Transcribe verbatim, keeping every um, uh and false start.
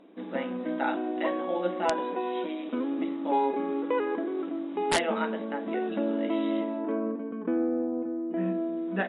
playing stuff and all of a sudden she responds, I don't understand your English.